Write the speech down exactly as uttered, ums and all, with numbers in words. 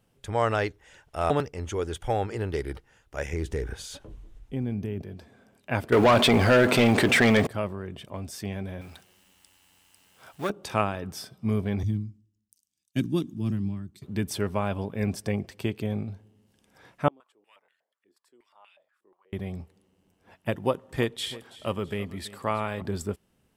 Tomorrow night, uh, enjoy this poem, Inundated, by Hayes Davis. Inundated. After watching Hurricane Katrina coverage on C N N. What tides move in him? At what watermark did survival instinct kick in? How much water is too high for waiting? At what pitch of a baby's cry does the